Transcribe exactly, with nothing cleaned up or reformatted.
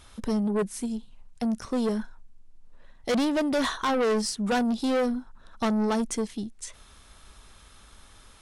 open with thee and clear, and even the hours run here on lighter feet.